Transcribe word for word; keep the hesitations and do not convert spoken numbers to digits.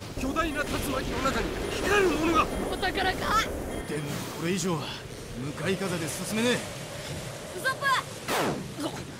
巨大な竜巻の中に光るものが。お宝か。でもこれ以上は向かい風で進めねえ。ウソップ。